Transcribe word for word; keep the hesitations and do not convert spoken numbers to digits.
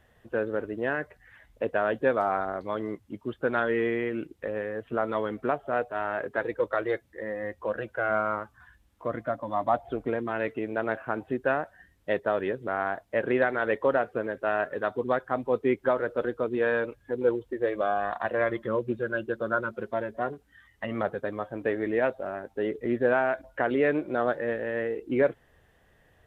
ezberdinak, eta baita, ba, bain, ikusten abil e, zelan dauen plaza, eta, eta herriko kaliek e, korrika, korrikako ba, batzuk lemarekin danak jantzita, eta hori ez, ba, herri dana dekoratzen, eta, eta pur bat kanpotik gaur etorriko dien jende guztizei, ba, arrerarik egokitzen aiteko dana preparetan, hainbat eta hainbat jente ibilia, eta egize da kalien e, iger